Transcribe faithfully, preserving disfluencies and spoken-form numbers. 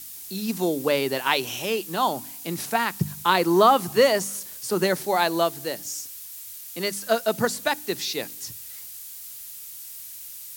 evil way that I hate. No, in fact, I love this, so therefore I love this. And it's a, a perspective shift.